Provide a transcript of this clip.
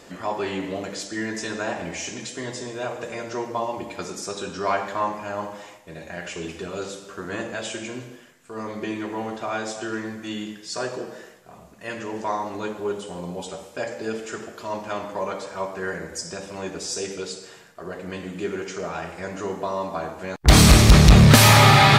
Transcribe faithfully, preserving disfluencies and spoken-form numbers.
You probably won't experience any of that, and you shouldn't experience any of that with the androgen balm because it's such a dry compound, and it actually does prevent estrogen from being aromatized during the cycle. Andro Balm liquid is one of the most effective triple compound products out there, and it's definitely the safest. I recommend you give it a try. Andro Balm by Advanced